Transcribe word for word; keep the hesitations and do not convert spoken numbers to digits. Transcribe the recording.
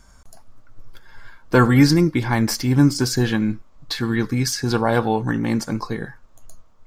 The reasoning behind Stevens' decision to release his rival remains unclear.